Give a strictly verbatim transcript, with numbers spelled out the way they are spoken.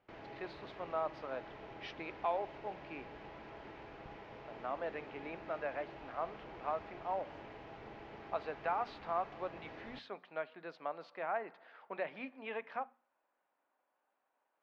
Christus von Nazareth, steh auf und geh. Dann nahm er den Gelähmten an der rechten Hand und half ihm auf. Als er das tat, wurden die Füße und Knöchel des Mannes geheilt und erhielten ihre Kraft.